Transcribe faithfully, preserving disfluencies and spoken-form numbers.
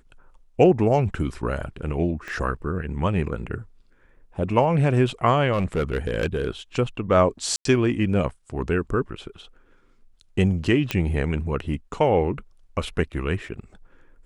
Old Longtooth Rat, an old sharper and moneylender, had long had his eye on Featherhead as just about silly enough for their purposes, engaging him in what he called a speculation,